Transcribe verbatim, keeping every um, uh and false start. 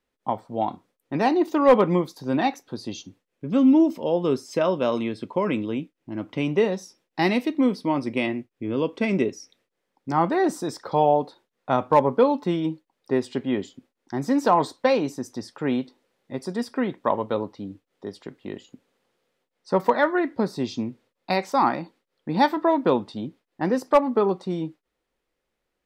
of one. And then if the robot moves to the next position, we will move all those cell values accordingly and obtain this. And if it moves once again, we will obtain this. Now this is called a probability distribution. And since our space is discrete, it's a discrete probability distribution. So for every position xi, we have a probability, and this probability